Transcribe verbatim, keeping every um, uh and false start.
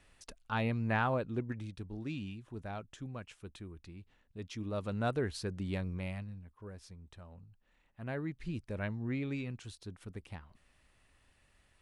I am now at liberty to believe, without too much fatuity, that you love another, said the young man in a caressing tone, and I repeat that I'm really interested for the Count.